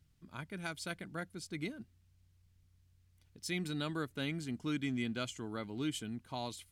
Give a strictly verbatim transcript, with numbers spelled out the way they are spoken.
I could have second breakfast again. It seems a number of things, including the Industrial Revolution, caused